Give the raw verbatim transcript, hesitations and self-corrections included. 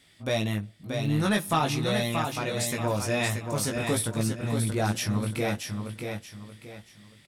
Bene, bene, non è facile, non è facile fare queste cose, eh. Forse è per questo che non mi piacciono, perché